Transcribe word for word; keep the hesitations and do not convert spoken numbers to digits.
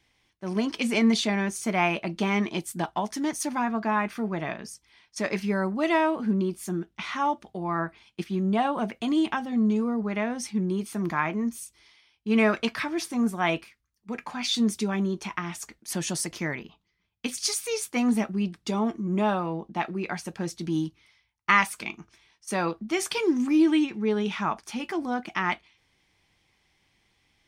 The link is in the show notes today. Again, it's the Ultimate Survival Guide for Widows. So if you're a widow who needs some help, or if you know of any other newer widows who need some guidance, you know, it covers things like, what questions do I need to ask Social Security? It's just these things that we don't know that we are supposed to be asking. So this can really, really help. Take a look at